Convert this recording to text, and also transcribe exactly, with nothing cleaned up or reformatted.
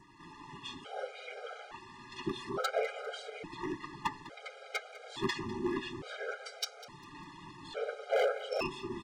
Situations here.